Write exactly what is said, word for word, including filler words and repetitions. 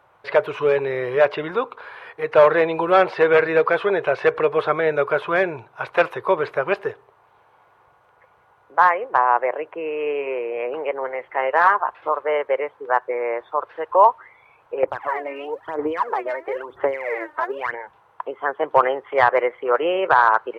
eskatu zuen E H Bilduk, eta horren inguruan ze berri daukazuen eta ze proposamen daukazuen aztertzeko besteak beste. Bai, ba, berriki egin genuen eskaera, batzorde berezi bat sortzeko, e, pasaren egin zaldian, ba, jabete luze zabian izan zen ponentzia berezi hori, ba,